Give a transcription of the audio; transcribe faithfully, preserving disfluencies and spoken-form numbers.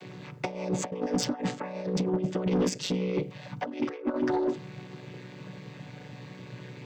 and sending them to my friend, and we thought it was cute, and we agreed we were going